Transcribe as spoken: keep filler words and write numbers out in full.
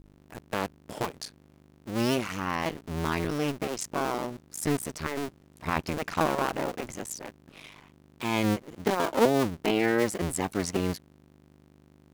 at that point? We had minor league baseball since the time practically Colorado existed. And the old Bears and Zephyrs games